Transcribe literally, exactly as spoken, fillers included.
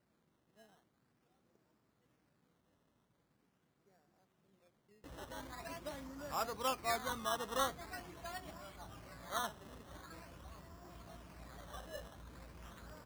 Hadi bırak Gazi, hadi bırak. Ha.